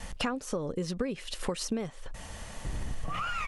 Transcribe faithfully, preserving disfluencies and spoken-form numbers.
Counsel is briefed for Smith.